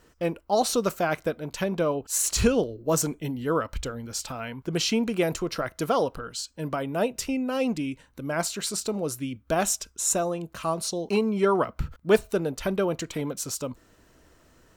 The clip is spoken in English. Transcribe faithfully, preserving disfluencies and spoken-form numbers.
and also the fact that Nintendo still wasn't in Europe during this time, the machine began to attract developers, and by nineteen ninety, the Master System was the best-selling console in Europe, with the Nintendo Entertainment System